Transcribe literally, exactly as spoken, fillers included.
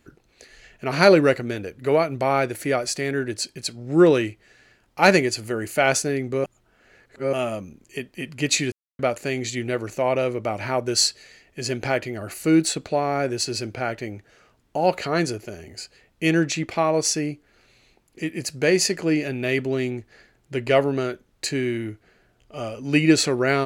And I highly recommend it. Go out and buy the Fiat Standard. It's it's really, I think it's a very fascinating book. Um, it, it gets you to think about things you never thought of, about how this is impacting our food supply. This is impacting all kinds of things. Energy policy. It, it's basically enabling the government to uh, lead us around